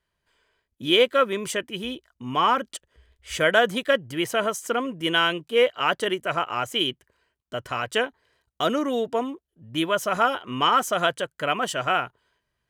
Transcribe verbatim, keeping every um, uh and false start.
एकविंशतिः मार्च् षडधिकद्विसहस्रं दिनाङ्के आचरितः आसीत्, तथा च अनुरूपं दिवसः मासः च क्रमशः